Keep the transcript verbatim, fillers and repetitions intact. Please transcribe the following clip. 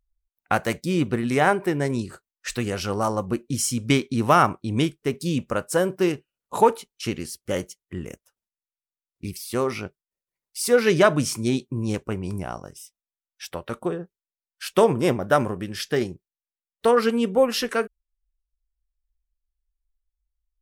А такие бриллианты на них, что я желала бы и себе, и вам иметь такие проценты хоть через пять лет. И все же, все же я бы с ней не поменялась. Что такое? Что мне, мадам Рубинштейн? Тоже не больше, как...